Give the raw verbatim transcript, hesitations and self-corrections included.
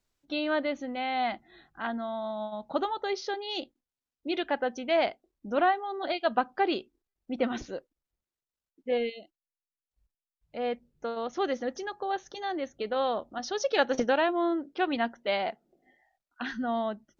最近はですね、あのー子供と一緒に見る形で、ドラえもんの映画ばっかり見てます。で、えーっと、そうですね、うちの子は好きなんですけど、まあ、正直私ドラえもん興味なくて、あのー